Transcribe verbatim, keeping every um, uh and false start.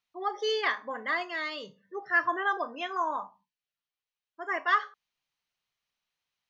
เพราะว่าพี่อ่ะบ่นได้ไงลูกค้าเขาไม่มาบ่นเมี่ยงหรอกเข้าใจปะ